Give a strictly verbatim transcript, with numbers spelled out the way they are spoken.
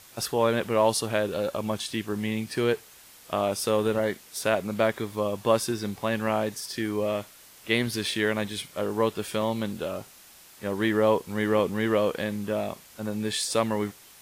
a squall in it, but it also had a, a much deeper meaning to it. Uh, so then I sat in the back of uh, buses and plane rides to uh, games this year, and I just I wrote the film and uh, you know rewrote and rewrote and rewrote, and uh, and then this summer we